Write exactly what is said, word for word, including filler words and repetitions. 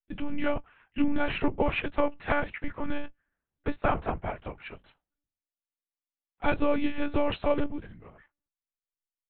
دنیا لونش رو با شتاب ترک میکنه به سمتم پرتاب شد. فضای هزار ساله بود انگار.